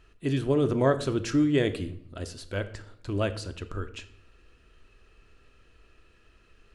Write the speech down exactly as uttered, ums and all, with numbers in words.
It is one of the marks of a true Yankee, I suspect, to like such a perch.